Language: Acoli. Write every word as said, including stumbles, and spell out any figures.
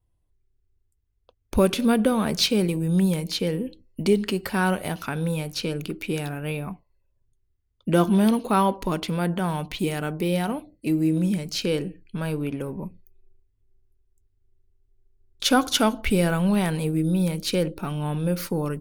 Poti madongo acel i wi mia acel ditgi kato eka mia acel ki pyera aryo. Dok meno kwako poti madongo pyera abiro i wi mia acel ma i wi lobo. Cok cok pyera angwen i wi mia acel pa ngom me pur